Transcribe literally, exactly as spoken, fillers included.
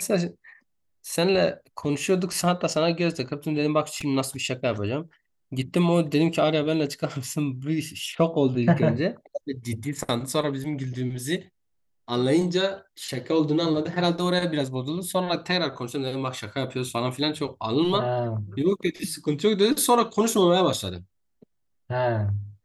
Mesela seninle konuşuyorduk hatta sana gözle kırptım dedim bak şimdi nasıl bir şaka yapacağım. Gittim o dedim ki Arya benimle çıkar mısın? Bir şok oldu ilk önce. Ciddi sandı sonra bizim güldüğümüzü anlayınca şaka olduğunu anladı. Herhalde oraya biraz bozuldu. Sonra tekrar konuştum dedim bak şaka yapıyoruz falan filan çok alınma. Ha, Yok dedi sıkıntı yok dedi. Sonra konuşmamaya başladım. ha.